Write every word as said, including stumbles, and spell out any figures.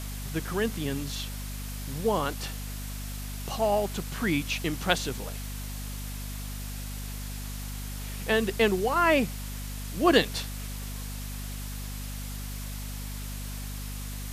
the Corinthians want Paul to preach impressively. And, and why wouldn't